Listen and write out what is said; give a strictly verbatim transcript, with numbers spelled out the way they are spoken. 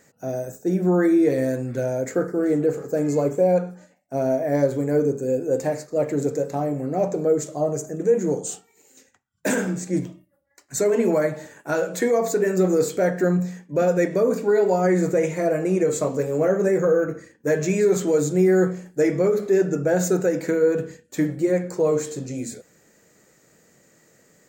uh, thievery and uh, trickery and different things like that, uh, as we know that the, the tax collectors at that time were not the most honest individuals. Excuse me. So anyway, uh, two opposite ends of the spectrum, but they both realized that they had a need of something. And whenever they heard that Jesus was near, they both did the best that they could to get close to Jesus.